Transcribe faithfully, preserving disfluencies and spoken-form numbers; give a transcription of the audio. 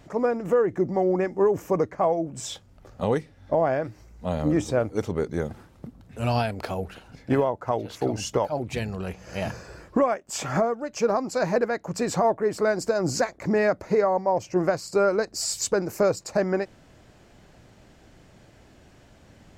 Clement, very good morning. We're all full of colds. Are we? I am. I am. You sound... A little bit, yeah. And I am cold. You are cold, Just full cold, stop. Cold generally, yeah. Right, uh, Richard Hunter, Head of Equities, Hargreaves Lansdown, Zach Meir, P R Master Investor. Let's spend the first ten minutes